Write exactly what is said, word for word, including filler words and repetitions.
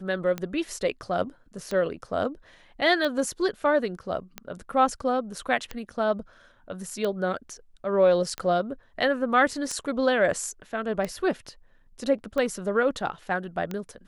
a member of the Beefsteak Club, the Surly Club, and of the Split Farthing Club, of the Cross Club, the Scratchpenny Club, of the Sealed Knot, a Royalist Club, and of the Martinus Scribbularis, founded by Swift, to take the place of the Rota, founded by Milton.